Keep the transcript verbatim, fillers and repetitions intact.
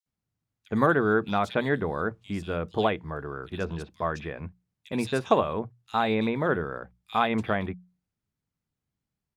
The murderer knocks on your door. He's a polite murderer. He doesn't just barge in. And he says, "Hello, I am a murderer. I am trying to